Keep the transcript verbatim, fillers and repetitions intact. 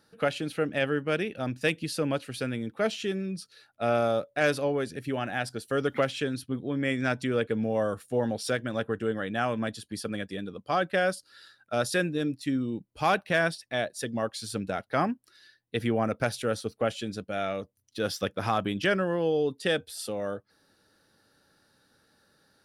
questions from everybody. Um, thank you so much for sending in questions. Uh, as always, if you want to ask us further questions, we, we may not do like a more formal segment like we're doing right now. It might just be something at the end of the podcast. Uh, send them to podcast at sigmarxism dot com. If you want to pester us with questions about just like the hobby in general, tips, or